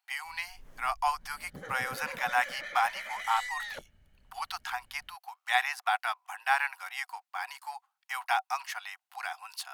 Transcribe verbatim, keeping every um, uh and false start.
पिउने र औद्योगिक प्रयोजनका लागि पानीको आपूर्ति भोतोथाङ्केतुको ब्यारेजबाट भण्डारण गरिएको पानीको एउटा अंशले पूरा हुन्छ।